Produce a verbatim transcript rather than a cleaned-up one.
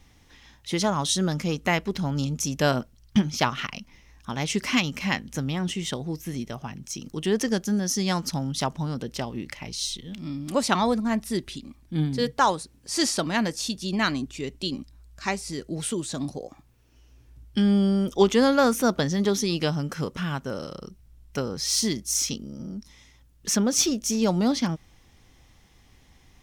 学校老师们可以带不同年级的小孩好来去看一看怎么样去守护自己的环境。我觉得这个真的是要从小朋友的教育开始。嗯，我想要问看志平，嗯，就是到是什么样的契机让你决定开始无塑生活？嗯，我觉得垃圾本身就是一个很可怕的的事情。什么契机有没有想